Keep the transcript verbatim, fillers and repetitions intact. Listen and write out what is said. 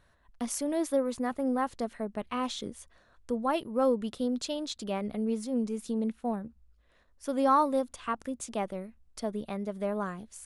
As soon as there was nothing left of her but ashes, the white roe became changed again and resumed his human form. So they all lived happily together till the end of their lives.